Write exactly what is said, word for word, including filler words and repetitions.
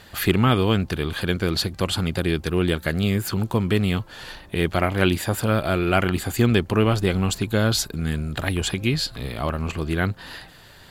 firmado entre el gerente del sector sanitario de Teruel y Alcañiz un convenio eh, para realizar la realización de pruebas diagnósticas en rayos X, eh, ahora nos lo dirán,